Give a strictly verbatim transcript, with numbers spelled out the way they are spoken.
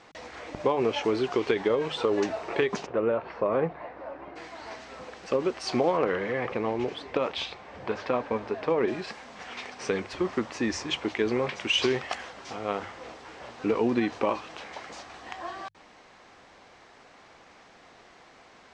Bon, on a choisi le côté gauche, so we picked the left side. It's a bit smaller here, I can almost touch the top of the Tories. C'est un petit peu plus petit ici, je peux quasiment toucher euh, le haut des portes.